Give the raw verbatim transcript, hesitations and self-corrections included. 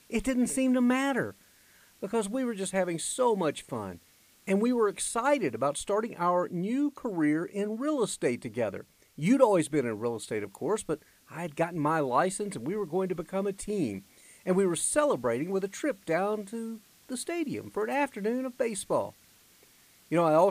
It didn't seem to matter because we were just having so much fun. And we were excited about starting our new career in real estate together. You'd always been in real estate, of course, but I had gotten my license and we were going to become a team. And we were celebrating with a trip down to the stadium for an afternoon of baseball. You know, I